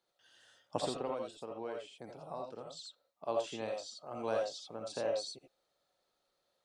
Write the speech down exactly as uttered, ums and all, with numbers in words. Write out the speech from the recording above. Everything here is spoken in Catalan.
El seu treball es tradueix, entre d'altres, al xinès, anglès, francès i